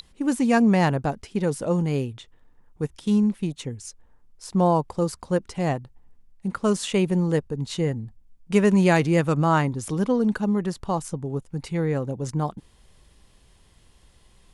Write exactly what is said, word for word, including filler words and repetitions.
He was a young man about Tito's own age, with keen features, small, close-clipped head, and close-shaven lip and chin, given the idea of a mind as little encumbered as possible with material that was not